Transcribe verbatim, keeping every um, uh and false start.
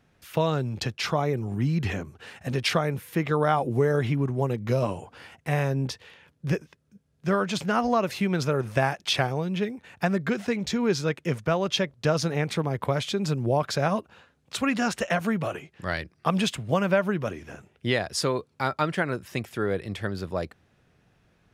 fun to try and read him and to try and figure out where he would want to go. And the, there are just not a lot of humans that are that challenging. And the good thing, too, is like if Belichick doesn't answer my questions and walks out, that's what he does to everybody. Right. I'm just one of everybody then. Yeah. So I'm trying to think through it in terms of like,